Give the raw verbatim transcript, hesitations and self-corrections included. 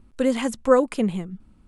but it has broken him.